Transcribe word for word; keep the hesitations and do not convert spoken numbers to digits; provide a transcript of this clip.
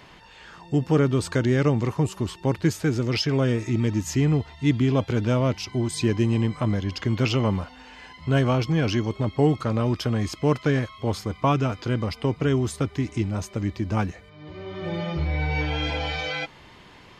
Uporedo s karijerom vrhunskog sportiste završila je i medicinu i bila predavač u Sjedinjenim Američkim Državama. Najvažnija životna pouka naučena iz sporta je posle pada treba što pre ustati i nastaviti dalje.